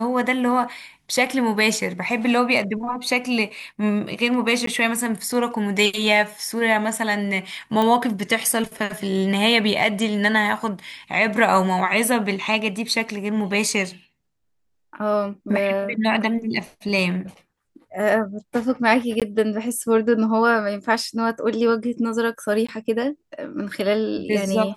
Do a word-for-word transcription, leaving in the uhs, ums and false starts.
هو ده اللي هو بشكل مباشر. بحب اللي هو بيقدموها بشكل م- غير مباشر شوية، مثلا في صورة كوميدية، في صورة مثلا مواقف بتحصل، ففي النهاية بيؤدي ان انا هاخد عبرة او موعظة بالحاجة دي بشكل غير مباشر. اه بحب ب- النوع ده من الافلام. آه، بتفق معاكي جدا. بحس برضو ان هو ما ينفعش ان هو تقولي وجهة نظرك صريحة كده من خلال يعني بالظبط.